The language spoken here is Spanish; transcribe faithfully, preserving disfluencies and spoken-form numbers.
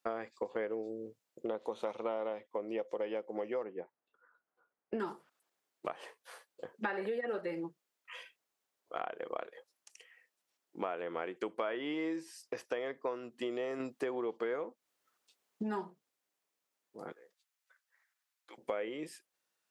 a escoger un, una cosa rara escondida por allá como Georgia? No. Vale. Vale, yo ya lo tengo. Vale, vale. Vale, Mari, ¿tu país está en el continente europeo? No. Vale. ¿Tu país